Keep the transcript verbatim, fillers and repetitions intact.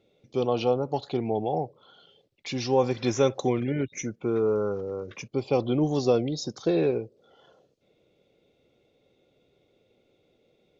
Tu peux nager à n'importe quel moment. Tu joues avec des inconnus, tu peux, euh, tu peux faire de nouveaux amis. C'est très,